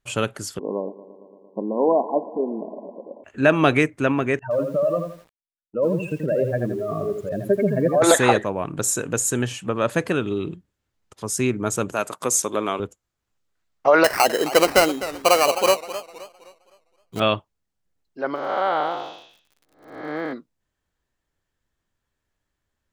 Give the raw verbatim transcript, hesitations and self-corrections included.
مش هركز في القرايه. فاللي هو حاسس ان لما جيت لما جيت حاولت اقرا، لو مش فاكر اي حاجه من اللي انا قريتها، يعني فاكر حاجات اقول لك اساسيه حاجه، طبعا، بس بس مش ببقى فاكر التفاصيل مثلا بتاعت القصه اللي انا قريتها. اقول لك حاجه، انت مثلا تتفرج على كوره اه لما